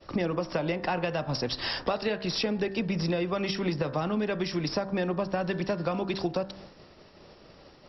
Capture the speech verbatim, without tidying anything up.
საქმიანობას ძალიან კარგად აფასებს. პატრიარქის შემდეგ კი ბიძინა ივანიშვილის და ვანო მერაბიშვილის საქმიანობას დადებითად გამოკითხულთად